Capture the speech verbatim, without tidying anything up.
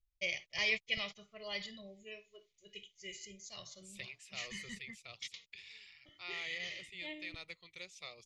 É, aí eu fiquei, nossa, se eu for lá de novo, eu vou, vou ter que dizer sem salsa, não dá. Sem salsa, sem salsa. Ah, é, assim, eu não tenho nada contra a salsa.